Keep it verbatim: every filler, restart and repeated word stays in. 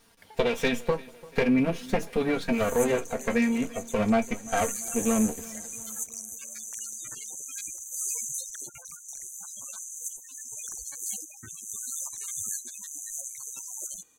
Tras esto, terminó sus estudios en la Royal Academy of Dramatic Arts de Londres.